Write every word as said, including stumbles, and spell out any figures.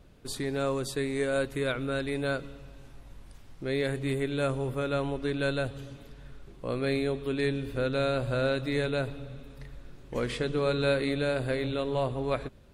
أنفسنا وسيئات أعمالنا من يهده الله فلا مضل له ومن يضلل فلا هادي له وأشهد أن لا إله إلا الله وحده